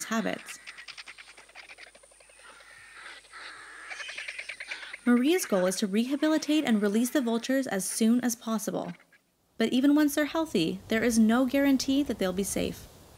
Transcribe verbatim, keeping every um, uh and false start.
habits. Maria's goal is to rehabilitate and release the vultures as soon as possible. But even once they're healthy, there is no guarantee that they'll be safe.